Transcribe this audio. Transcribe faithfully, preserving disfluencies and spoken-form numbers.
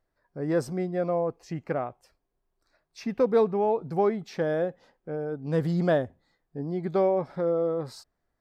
je zmíněno třikrát. Čí to byl dvojí Č, nevíme. Nikdo